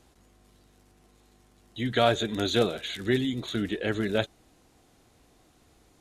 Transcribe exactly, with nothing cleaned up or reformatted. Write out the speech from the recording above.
You guys at Mozilla should really include every letter